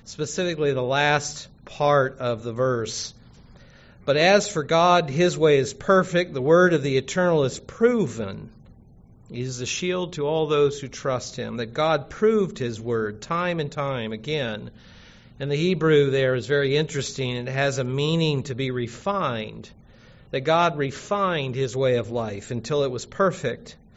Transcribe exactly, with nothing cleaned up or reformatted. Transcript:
specifically the last part of the verse. But as for God, His way is perfect. The word of the eternal is proven. He is a shield to all those who trust Him. That God proved His word time and time again. And the Hebrew there is very interesting. It has a meaning to be refined. That God refined His way of life until it was perfect.